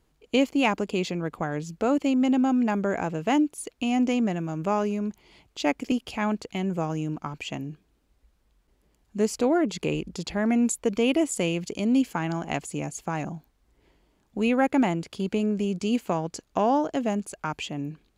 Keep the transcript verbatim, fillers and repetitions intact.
If the application requires both a minimum number of events and a minimum volume, check the Count and Volume option. The storage gate determines the data saved in the final F C S file. We recommend keeping the default All Events option,